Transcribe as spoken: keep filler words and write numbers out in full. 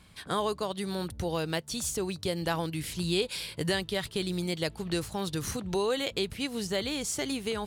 Un record du monde pour Mathys ce week-end a rendu Flier. Dunkerque éliminé de la Coupe de France de football. Et puis vous allez saliver en